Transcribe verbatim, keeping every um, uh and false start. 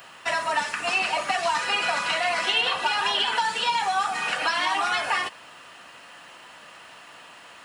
Pero por aquí, este guapito quiere decir, mi amiguito Diego va a dar un mensaje.